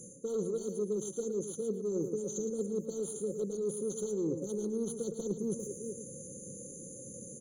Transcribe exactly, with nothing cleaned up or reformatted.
To zdradzę ze czterech wschodnich, to szanowni państwo chyba usłyszeli, pana ministra Karpińskiego.